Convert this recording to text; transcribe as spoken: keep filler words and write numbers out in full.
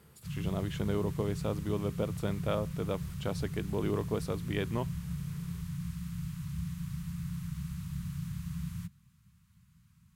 čiže navýšené úrokové sadzby o dve percentá, teda v čase, keď boli úrokové sadzby jedno.